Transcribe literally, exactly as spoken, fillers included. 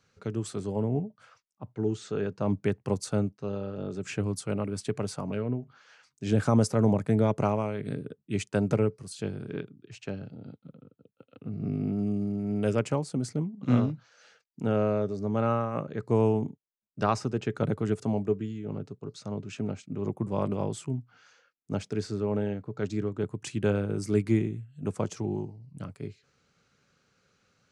každou sezónu a plus je tam pět procent ze všeho, co je na dvě stě padesát milionů. Když necháme stranou marketingová práva, jež tender prostě ještě nezačal, si myslím. Mm. To znamená, jako dá se teď čekat, jako, že v tom období, ono je to podepsáno, tuším, na, do roku dva tisíce dvacet osm, na čtyři sezóny, jako každý rok jako přijde z ligy do fačru nějakých